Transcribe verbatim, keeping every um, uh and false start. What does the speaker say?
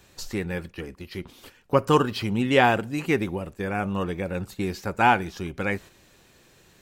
energetici. quattordici miliardi che riguarderanno le garanzie statali sui prezzi